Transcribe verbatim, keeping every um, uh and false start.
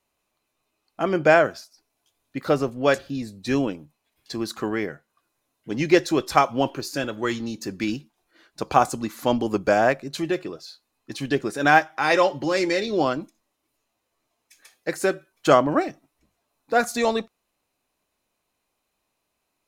I'm embarrassed because of what he's doing to his career. When you get to a top one percent of where you need to be to possibly fumble the bag, it's ridiculous. It's ridiculous. And I, I don't blame anyone except Ja Morant. That's the only